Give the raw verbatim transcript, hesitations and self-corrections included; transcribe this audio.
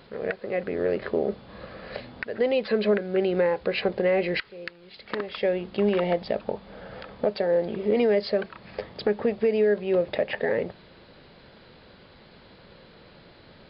I think that'd be really cool. But they need some sort of mini-map or something as you're skating, just to kind of show you, give you a heads up of what's around you. Anyway, so it's my quick video review of Touch Grind.